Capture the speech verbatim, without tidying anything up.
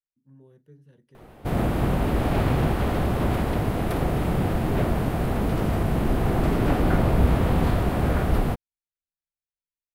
Como de pensar que no.